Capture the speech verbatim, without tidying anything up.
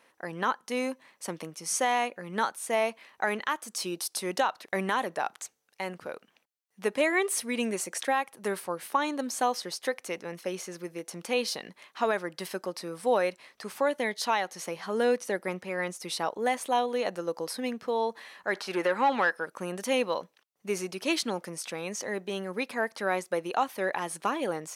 or not do, something to say or not say, or an attitude to adopt or not adopt." End quote. The parents reading this extract therefore find themselves restricted when faced with the temptation, however difficult to avoid, to force their child to say hello to their grandparents, to shout less loudly at the local swimming pool, or to do their homework or clean the table. These educational constraints are being recharacterized by the author as violence